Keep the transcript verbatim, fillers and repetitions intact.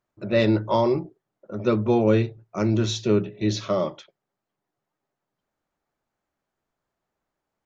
then on, the boy understood his heart.